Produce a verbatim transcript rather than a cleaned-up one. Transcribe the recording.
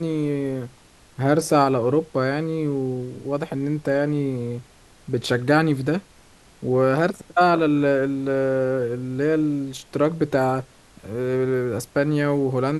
يعني هرسة على اوروبا يعني، وواضح ان انت يعني بتشجعني في ده. وهرسة بقى على ال- ال- اللي هي الاشتراك بتاع آه، اسبانيا وهولندا.